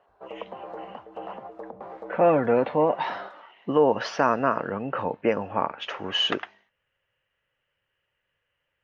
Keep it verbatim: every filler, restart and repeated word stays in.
科尔德托洛萨纳人口变化图示